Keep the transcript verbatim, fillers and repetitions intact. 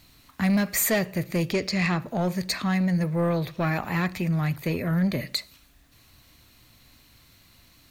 I'm upset that they get to have all the time in the world while acting like they earned it.